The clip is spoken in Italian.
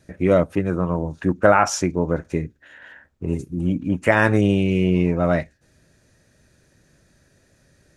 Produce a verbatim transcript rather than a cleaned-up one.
Io alla fine sono più classico perché eh, i, i cani, vabbè,